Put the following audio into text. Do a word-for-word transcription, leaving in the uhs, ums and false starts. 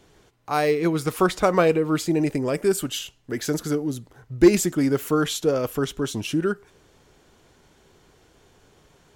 I it was the first time I had ever seen anything like this, which makes sense because it was basically the first uh, first-person shooter.